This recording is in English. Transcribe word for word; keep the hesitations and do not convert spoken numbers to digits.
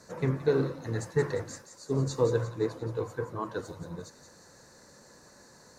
Chemical anesthetics soon saw the replacement of hypnotism in this case.